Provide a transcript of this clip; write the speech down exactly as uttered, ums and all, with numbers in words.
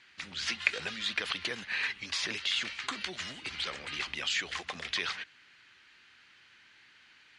Musique, la musique africaine, une sélection que pour vous, et nous allons lire bien sûr vos commentaires.